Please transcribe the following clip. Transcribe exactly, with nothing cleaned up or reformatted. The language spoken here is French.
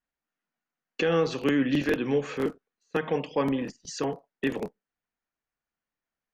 quinze rue Livet de Monfeu, cinquante-trois mille six cents Évron